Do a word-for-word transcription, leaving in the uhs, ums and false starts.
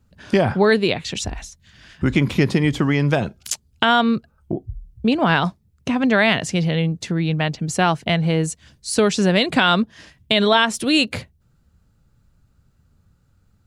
Yeah. Worthy exercise. We can continue to reinvent. Um. Meanwhile, Kevin Durant is continuing to reinvent himself and his sources of income. And last week,